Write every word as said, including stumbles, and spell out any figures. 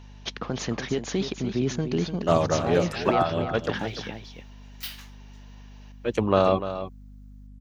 konzentriert sich im Wesentlichen auf zwei Schwerpunktbereiche. Nói chung là